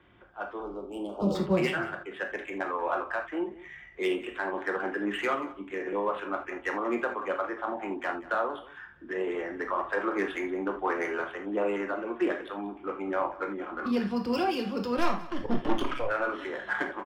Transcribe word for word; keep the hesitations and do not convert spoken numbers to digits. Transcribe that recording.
a todos los niños cuando quieran a que se acerquen a, lo, a los castings eh, que están anunciados en televisión y que luego va a ser una experiencia muy bonita porque aparte estamos encantados de, de conocerlos y de seguir viendo pues la semilla de Andalucía, que son los niños, los niños andaluces. ¿Y el futuro? ¿Y el futuro? El futuro de Andalucía.